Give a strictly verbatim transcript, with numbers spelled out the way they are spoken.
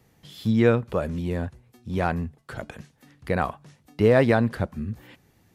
hier bei mir Jan Köppen. Genau, der Jan Köppen.